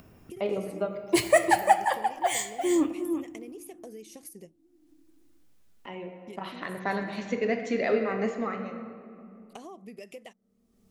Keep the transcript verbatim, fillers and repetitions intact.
ايوه بالظبط. بحس ان انا نفسي ابقى زي الشخص ده. ايوه يعني في صح، انا ناس فعلا كده. بحس كده كتير قوي مع ناس معينه. اه بيبقى بجد